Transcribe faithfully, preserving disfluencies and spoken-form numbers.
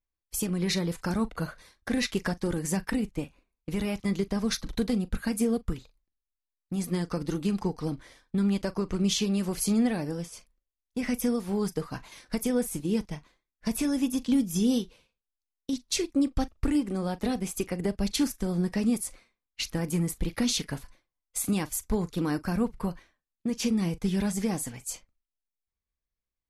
Все мы лежали в коробках, крышки которых закрыты, вероятно, для того, чтобы туда не проходила пыль. Не знаю, как другим куклам, но мне такое помещение вовсе не нравилось. Я хотела воздуха, хотела света, хотела видеть людей и чуть не подпрыгнула от радости, когда почувствовала, наконец, что один из приказчиков, сняв с полки мою коробку, начинает ее развязывать.